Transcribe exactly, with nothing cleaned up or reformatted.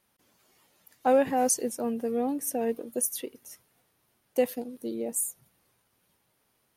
Our house is on the wrong side of the street. Definitely yes.